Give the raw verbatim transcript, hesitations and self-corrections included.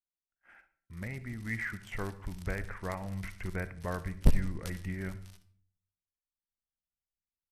Maybe we should circle back round to that barbecue idea.